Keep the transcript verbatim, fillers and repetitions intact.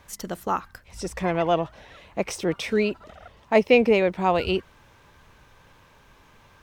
to the flock. It's just kind of a little extra treat. I think they would probably eat